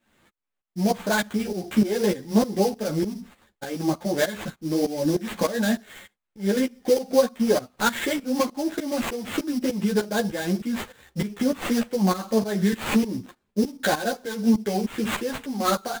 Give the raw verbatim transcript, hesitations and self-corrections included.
mostrar aqui o que ele mandou para mim, aí numa conversa no, no Discord, né? Ele colocou aqui, ó, achei uma confirmação subentendida da Giants de que o sexto mapa vai vir sim. Um cara perguntou se o sexto mapa